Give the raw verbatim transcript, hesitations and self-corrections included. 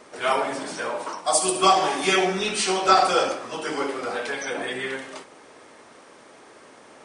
Trouw in zichzelf. A spus, Doamne, eu niciodată nu te voi trăda.